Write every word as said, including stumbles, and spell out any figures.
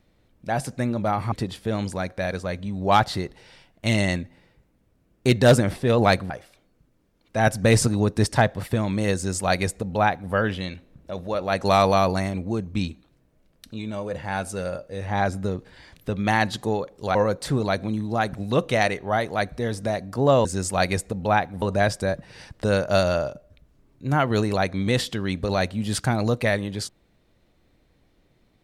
That's the thing about vintage films like that, is like you watch it and it doesn't feel like life. That's basically what this type of film is. It's like it's the black version of what like La La Land would be. You know, it has a it has the the magical like, aura to it. Like when you like look at it, right? Like there's that glow. It's like it's the black. That's that the uh, not really like mystery, but like you just kind of look at it and you're just.